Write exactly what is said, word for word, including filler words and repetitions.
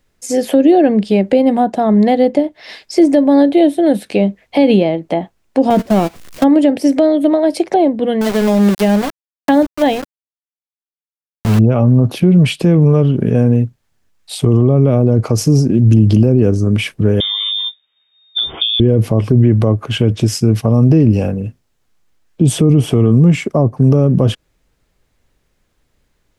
Size soruyorum ki benim hatam nerede? Siz de bana diyorsunuz ki her yerde. Bu hata. Tamam hocam, siz bana o zaman açıklayın bunun neden olmayacağını. Kanıtlayın. Ya anlatıyorum işte, bunlar yani sorularla alakasız bilgiler yazılmış buraya. Buraya farklı bir bakış açısı falan değil yani. Bir soru sorulmuş, aklında başka